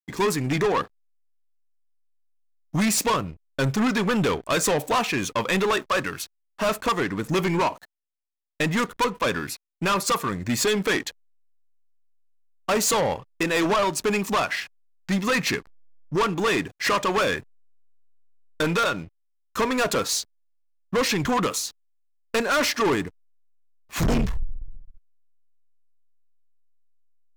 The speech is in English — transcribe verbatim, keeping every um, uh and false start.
closing the door. We spun, and through the window I saw flashes of Andalite fighters, half covered with living rock, and Yeerk bug fighters, now suffering the same fate. I saw, in a wild spinning flash, the blade ship, one blade shot away. And then, coming at us, rushing toward us, an asteroid! Whoomp!